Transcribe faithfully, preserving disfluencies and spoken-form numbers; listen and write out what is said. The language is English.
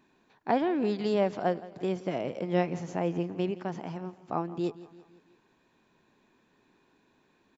I don't really have a place that I enjoy exercising maybe cause I haven't found it